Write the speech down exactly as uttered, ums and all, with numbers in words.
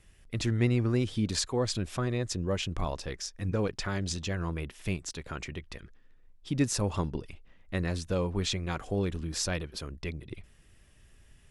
Interminably, he discoursed on finance and Russian politics, and though at times the general made feints to contradict him, he did so humbly, and as though wishing not wholly to lose sight of his own dignity.